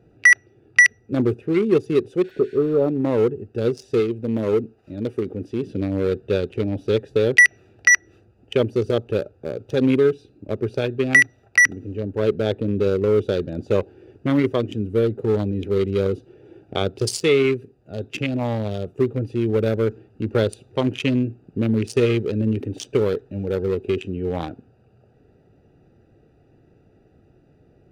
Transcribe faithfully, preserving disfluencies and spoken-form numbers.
Number three, you'll see it switch to rerun mode. It does save the mode and the frequency, so now we're at uh, channel six there. Jumps us up to uh, ten meters, upper sideband. We can jump right back into lower sideband. So memory function is very cool on these radios. Uh, to save a channel, uh, frequency, whatever, you press function, memory save, and then you can store it in whatever location you want.